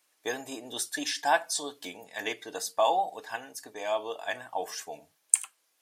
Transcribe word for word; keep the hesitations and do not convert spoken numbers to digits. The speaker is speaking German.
Während die Industrie stark zurückging, erlebte das Bau- und Handelsgewerbe einen Aufschwung.